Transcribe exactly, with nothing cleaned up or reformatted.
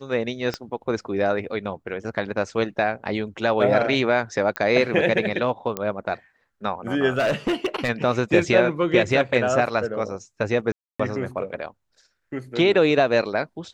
uno de niño es un poco descuidado y, hoy no, pero esa escalera está suelta, hay un clavo ahí Ajá. arriba, se va a caer, me va a caer en el ojo, me voy a matar. No, no, Sí, no, está- no. Entonces sí te están hacía, un poco te hacía pensar exagerados, las pero cosas, te hacía pensar las sí, cosas mejor, justo, creo. justo, Quiero justo. ir a verla, justo